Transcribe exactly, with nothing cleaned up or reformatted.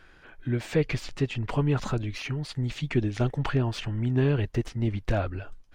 Le fait que c'était une première traduction signifie que des incompréhensions mineures étaient inévitables.